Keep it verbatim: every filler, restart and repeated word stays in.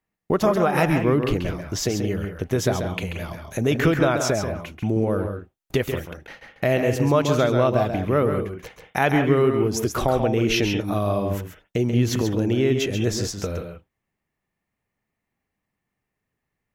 We're talking about Abbey Road came out the same year that this album came out, and they could not sound more different. And as much as I love Abbey Road, Abbey Road was the culmination of a musical lineage, and this is the